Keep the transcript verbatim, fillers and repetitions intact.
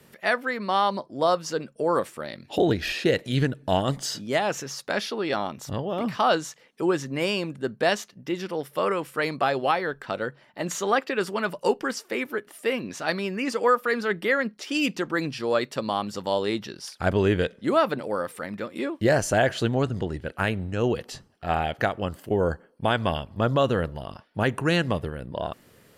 Every mom loves an Auraframe. Holy shit, even aunts? Yes, especially aunts. Oh, wow. Because it was named the best digital photo frame by Wirecutter and selected as one of Oprah's favorite things. I mean, these Auraframes are guaranteed to bring joy to moms of all ages. I believe it. You have an Auraframe, don't you? Yes, I actually more than believe it. I know it. Uh, I've got one for my mom, my mother-in-law, my grandmother-in-law.